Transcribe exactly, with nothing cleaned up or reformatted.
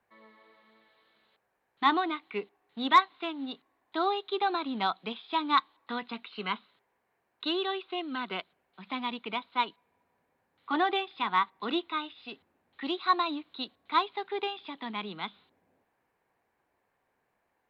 まもなくにばん線に当駅止まりの列車が到着します。黄色い線までお下がりください。この電車は折り返し久里浜行き快速電車となります。